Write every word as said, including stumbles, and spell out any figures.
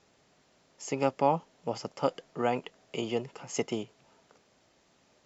Singapore was the third ranked Asian city